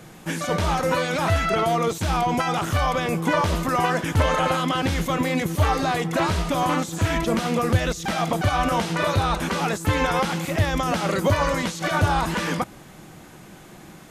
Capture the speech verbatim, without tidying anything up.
Så parolera, revolução, moda joven, crowdfloor. Corre la manifarmin i falla i tactons. Jo m'engolver escapa pa no pagar. Palestina, H M, la revoluïscarà.